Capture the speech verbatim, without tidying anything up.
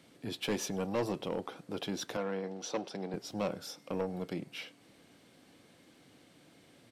is chasing another dog that is carrying something in its mouth along the beach.